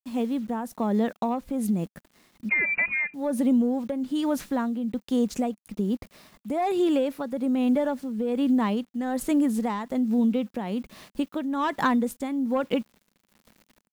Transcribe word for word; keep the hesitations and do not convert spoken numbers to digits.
heavy brass collar off his neck. Was removed and he was flung into cage-like crate. There he lay for the remainder of a weary night, nursing his wrath and wounded pride. He could not understand what it